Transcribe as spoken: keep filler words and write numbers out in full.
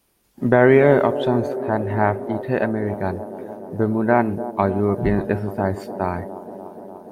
Barrier options can have either American, Bermudan or European exercise style.